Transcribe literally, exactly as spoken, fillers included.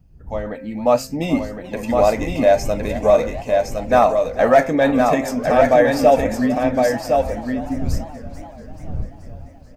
requirement you must meet if you want to get cast on Big Brother. Get cast on Big now, Brother. I recommend you now, take some time by yourself and read time by yourself and read through this.